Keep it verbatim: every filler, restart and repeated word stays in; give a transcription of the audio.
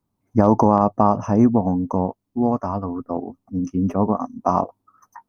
有個亞伯喺旺角窩打老道唔見左個銀包